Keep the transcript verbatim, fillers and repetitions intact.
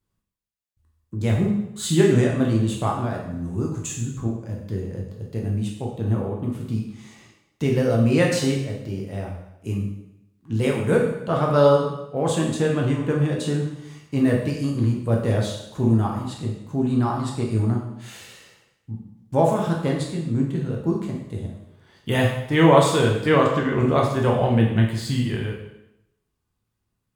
Ja, hun siger jo her, Malene Spanger, at noget kunne tyde på, at, øh, at, at den er misbrugt, den her ordning, fordi det lader mere til, at det er en lav løn, der har været årsagen til, at man hiver dem her til, end at det egentlig var deres kulinariske, kulinariske evner. Hvorfor har danske myndigheder godkendt det her? Ja, det er jo også det, er også det vi undrer os lidt over, men man kan sige,